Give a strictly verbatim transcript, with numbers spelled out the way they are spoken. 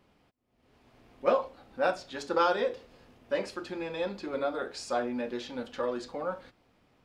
Well, that's just about it. Thanks for tuning in to another exciting edition of Charlie's Corner.